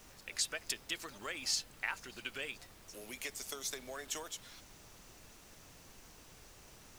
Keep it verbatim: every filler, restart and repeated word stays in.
Expect a different race after the debate. When we get to Thursday morning, George,